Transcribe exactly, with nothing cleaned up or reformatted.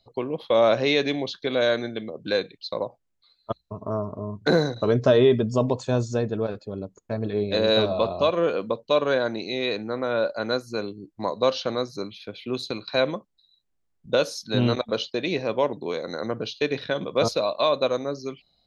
كله، فهي دي المشكلة يعني اللي مقابلاني بصراحة. اه اه. طب انت ايه بتظبط فيها ازاي دلوقتي، ولا بتعمل ايه يعني انت؟ آه، بضطر بضطر يعني ايه ان انا انزل، ما اقدرش انزل في فلوس الخامة بس، لان امم. انا بشتريها برضو، يعني انا بشتري خامة بس اقدر انزل